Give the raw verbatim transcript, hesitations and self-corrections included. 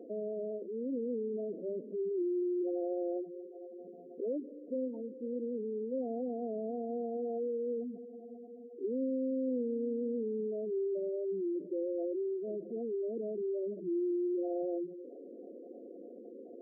إن خفيا واستغفر الله إن الله كان غفورا رحيما